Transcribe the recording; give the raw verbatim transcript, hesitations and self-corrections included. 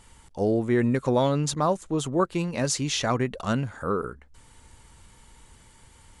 Olvir Nikolaon's mouth was working as he shouted unheard.